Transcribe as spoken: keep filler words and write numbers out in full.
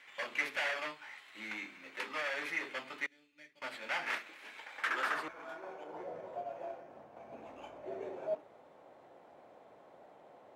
orquestarlo y meterlo a ver si de pronto tiene un eco nacional. No sé si...